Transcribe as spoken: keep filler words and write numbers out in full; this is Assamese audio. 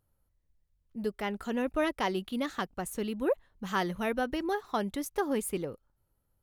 দোকানখনৰ পৰা কালি কিনা শাক পাচলিবোৰ ভাল হোৱাৰ বাবে মই সন্তুষ্ট হৈছিলোঁ।